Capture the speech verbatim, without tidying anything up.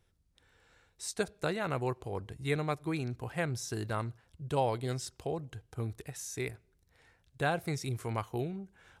Stötta gärna vår podd genom att gå in på hemsidan dagenspodd punkt se. Där finns information